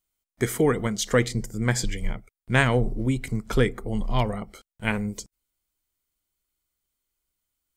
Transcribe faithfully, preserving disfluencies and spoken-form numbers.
Before it went straight into the messaging app. Now we can click on our app and